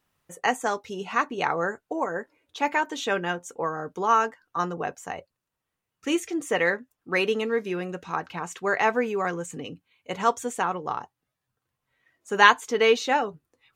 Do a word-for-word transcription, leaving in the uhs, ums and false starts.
S L P Happy Hour, or check out the show notes or our blog on the website. Please consider rating and reviewing the podcast wherever you are listening. It helps us out a lot. So that's today's show.